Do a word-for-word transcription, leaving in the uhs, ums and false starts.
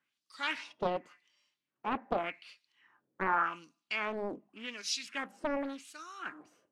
crushed it, epic, um, and, you know, she's got so many songs.